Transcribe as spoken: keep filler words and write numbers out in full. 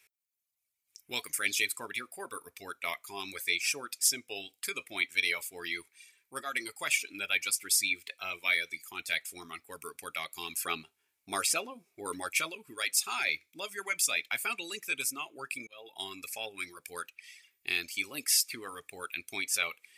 Welcome friends, James Corbett here, Corbett Report dot com with a short, simple, to-the-point video for you regarding a question that I just received uh, via the contact form on Corbett Report dot com from Marcelo, or Marcello, who writes, "Hi, love your website. I found a link that is not working well on the following report," and he links to a report and points out